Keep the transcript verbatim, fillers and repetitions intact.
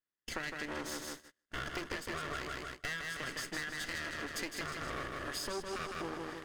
distracting us. I think that's why like apps like Snapchat or TikTok or so popular.